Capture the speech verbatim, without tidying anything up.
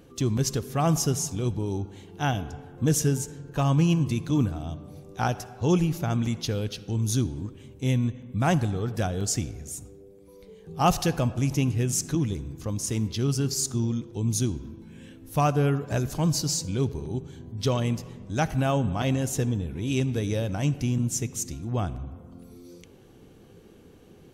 to Mister Francis Lobo and Missus Carmine D'Cunha at Holy Family Church, Umzur in Mangalore Diocese. After completing his schooling from Saint Joseph's School, Umzur, Father Alphonsus Lobo joined Lucknow Minor Seminary in the year nineteen sixty-one.